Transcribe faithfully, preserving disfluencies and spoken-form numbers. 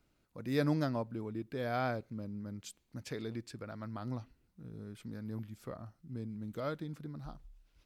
Og det, jeg nogle gange oplever lidt, det er, at man, man, man taler lidt til, hvad der man mangler, øh, som jeg nævnte lige før. Men, men gør det inden for det, man har.